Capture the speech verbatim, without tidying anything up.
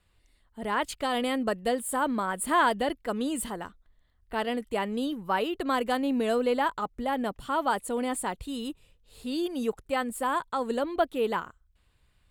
राजकारण्यांबद्दलचा माझा आदर कमी झाला, कारण त्यांनी वाईट मार्गाने मिळवलेला आपला नफा वाचवण्यासाठी हीन युक्त्यांचा अवलंब केला.